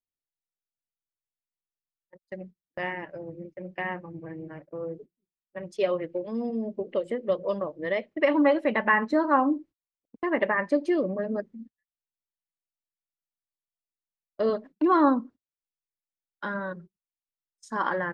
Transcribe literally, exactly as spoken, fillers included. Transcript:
năm trăm ca, ừ, năm trăm ca vòng vần là ừ, năm triệu thì cũng cũng tổ chức được ôn ổn rồi đấy. Thế vậy hôm đấy có phải đặt bàn trước không? Chắc phải đặt bàn trước chứ mới mà. Ừ, nhưng mà à, sợ là